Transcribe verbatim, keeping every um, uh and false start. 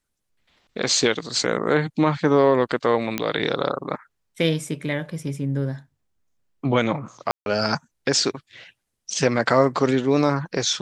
Es cierto, o sea, es más que todo lo que todo el mundo haría, la verdad. Sí, sí, claro que sí, sin duda. Bueno, ahora eso, se me acaba de ocurrir una, es